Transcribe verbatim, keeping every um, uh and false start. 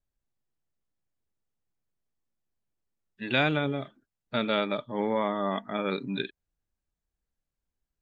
لا لا لا لا لا هو